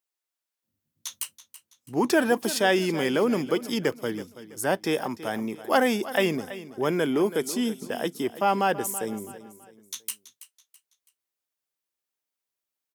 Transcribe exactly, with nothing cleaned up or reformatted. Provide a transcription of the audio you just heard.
Butar dafa shayi mai launin baƙi da fari za ta yi amfani ƙwarai ainun wannan lokaci da ake fama da sanyi.